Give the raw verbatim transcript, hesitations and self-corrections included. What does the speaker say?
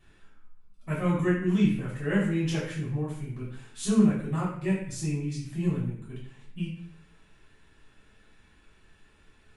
I found great relief after every injection of morphine, but soon I could not get the same easy feeling and could eat